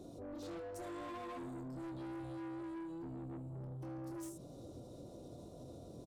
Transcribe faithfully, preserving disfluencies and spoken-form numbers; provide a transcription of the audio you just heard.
Je t'ai connu.